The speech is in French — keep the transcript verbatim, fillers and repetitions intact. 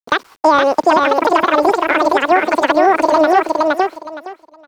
Et, euh, et puis, euh,